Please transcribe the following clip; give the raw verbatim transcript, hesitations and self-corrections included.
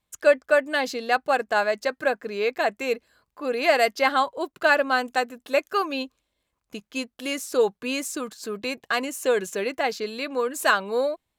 कटकट नाशिल्ल्या परताव्याचे प्रक्रियेखातीर कुरियराचे हांव उपकार मानतां तितले कमी. ती कितली सोंपी सुटसुटीत आनी सडसडीत आशिल्ली म्हूण सांगूं!